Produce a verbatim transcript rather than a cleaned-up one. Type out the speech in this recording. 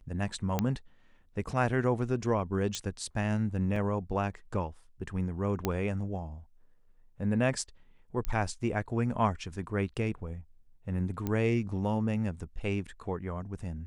The next moment, they clattered over the drawbridge that spanned the narrow black gulf between the roadway and the wall, and the next were past the echoing arch of the great gateway, and in the gray gloaming of the paved courtyard within.